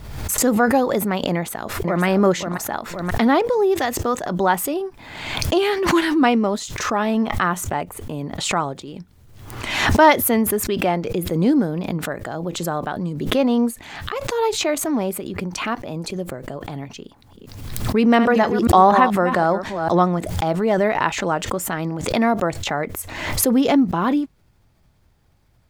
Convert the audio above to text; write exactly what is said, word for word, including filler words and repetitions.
So Virgo is my inner self, or my emotional self. And I believe that's both a blessing and one of my most trying aspects in astrology. But since this weekend is the new moon in Virgo, which is all about new beginnings, I thought I'd share some ways that you can tap into the Virgo energy. Remember that we all have Virgo, along with every other astrological sign within our birth charts, so we embody